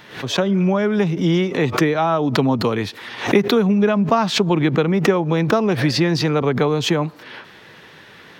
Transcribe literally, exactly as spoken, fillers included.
Ya inmuebles y este, a automotores. Esto es un gran paso porque permite aumentar la eficiencia en la recaudación.